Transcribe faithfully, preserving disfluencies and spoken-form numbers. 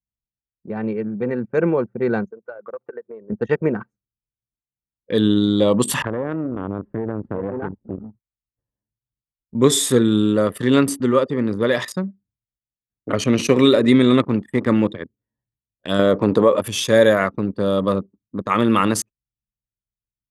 يعني ال بين الperm والfreelance أنت جرّبت الاتنين، أنت شايف مين أحسن؟ ال بُص حاليًا أنا الfreelance شايف مين أريح أحسن؟ بكتير. بُص الfreelance دلوقتي بالنسبة لي أحسن، عشان الشغل القديم اللي أنا كنت فيه كان مُتعب، آآ كنت بابقى في الشارع، كنت بات باتعامل مع ناس